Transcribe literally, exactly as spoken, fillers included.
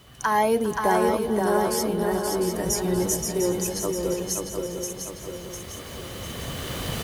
Ha editado una docena de publicaciones de otros autores.